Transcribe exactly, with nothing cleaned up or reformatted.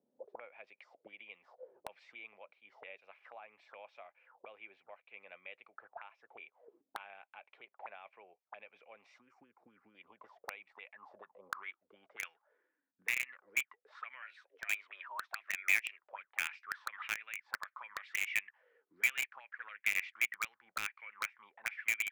about his experience of seeing what he says as a flying saucer while he was working in a medical capacity uh, at Cape Canaveral, and it was on C C T V, and he describes the incident in great detail. Then Reid Summers joins me, host of the Emergent podcast, with some highlights of our conversation. Really popular guest. Reid will be back on with me in a few weeks.